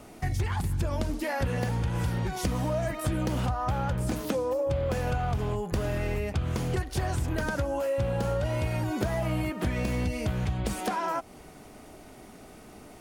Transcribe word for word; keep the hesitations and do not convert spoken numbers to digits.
Just don't get it, that you work too hard to throw it all away. You're just not willing, baby. Stop.